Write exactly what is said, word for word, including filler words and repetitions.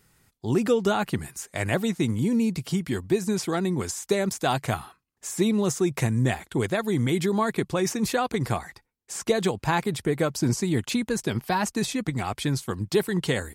Legal documents and everything you need to keep your business running with Stamps dot com. Seamlessly connect with every major marketplace and shopping cart. Schedule package pickups and see your cheapest and fastest shipping options from different carriers.